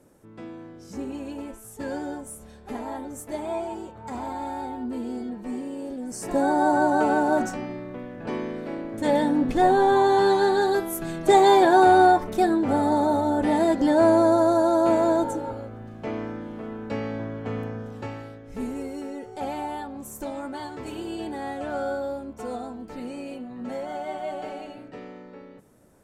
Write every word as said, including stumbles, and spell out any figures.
Jesus, här hos dig är min vilostad. Den plats där jag kan vara glad. Hur en stormen viner runt omkring mig,